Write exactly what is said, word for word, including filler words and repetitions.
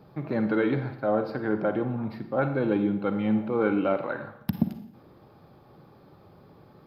que entre ellos estaba el secretario municipal del ayuntamiento de Lárraga.